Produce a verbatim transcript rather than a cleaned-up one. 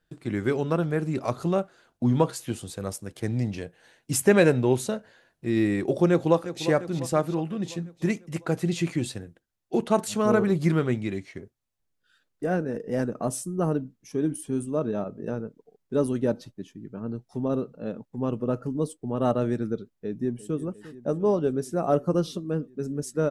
geliyor ve onların verdiği akıla uymak istiyorsun sen aslında kendince. İstemeden de olsa e, o konuya kulak şey yaptığın misafir olduğun için direkt dikkatini çekiyor senin. O tartışmalara bile Doğru. girmemen gerekiyor. Yani yani aslında hani şöyle bir söz var ya abi, yani biraz o gerçekleşiyor gibi. Hani kumar e, kumar bırakılmaz, kumara ara verilir e, diye bir söz var. Yani ne oluyor mesela, arkadaşım ben mes- mesela